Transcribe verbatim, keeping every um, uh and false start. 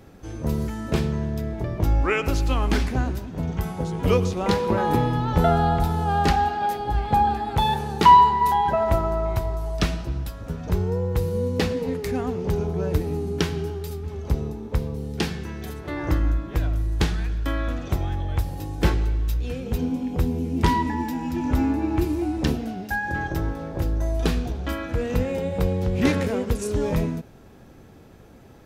Ready to storm the kind, cause it looks like rain. Here comes the rain. Yeah. Here comes the rain.